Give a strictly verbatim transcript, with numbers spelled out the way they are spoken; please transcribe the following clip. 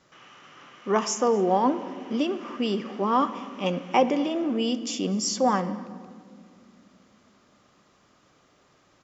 Russel Wong, Lim Hwee Hua, and Adelene Wee Chin Suan.